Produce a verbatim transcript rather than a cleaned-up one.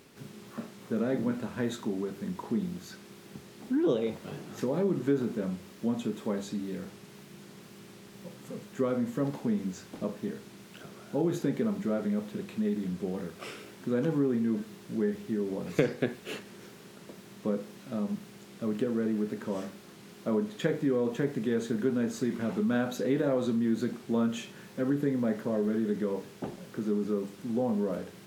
that I went to high school with in Queens. Really? So I would visit them once or twice a year, driving from Queens up here. Always thinking I'm driving up to the Canadian border, because I never really knew where here was. But um, I would get ready with the car. I would check the oil, check the gas, get a good night's sleep, have the maps, eight hours of music, lunch, everything in my car ready to go, because it was a long ride.